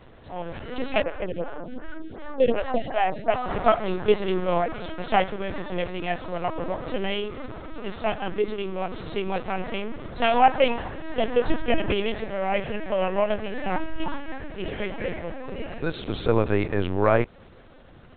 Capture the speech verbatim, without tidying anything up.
Um, just had a bit of a, bit of a flashback about the company visiting rights for social workers and everything else were like a lot to me. There's a visiting rights to see my son Tim. So I think that this is going to be an inspiration for a lot of these, uh, these people. This facility is right